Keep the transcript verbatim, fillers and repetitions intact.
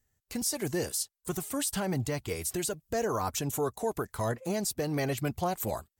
Consider this. For the first time in decades, there's a better option for a corporate card and spend management platform.